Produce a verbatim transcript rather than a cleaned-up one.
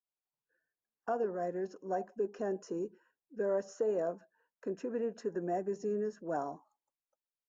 Other writers, like Vikenty Veresayev, contributed to the magazine as well.